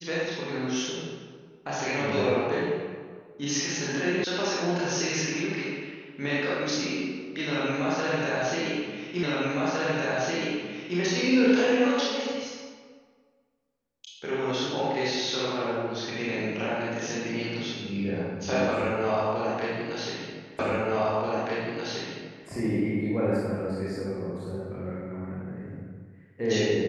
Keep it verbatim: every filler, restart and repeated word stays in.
Diferente porque me gustó. Hasta que no pude ver la peli. Y es que hasta el trailer ya pasa como otras series que digo que me estoy viendo la más de la mitad de la serie y me la más de la mitad de la serie y me estoy viendo el trailer ocho veces. Pero bueno, supongo que es solo para los que tienen realmente sentimientos en vida. ¿Sabes? Para ver una buena peli, una serie. Para ver una buena peli, una serie. Sí, igual es para los que solo se van para ver una buena peli. Eh,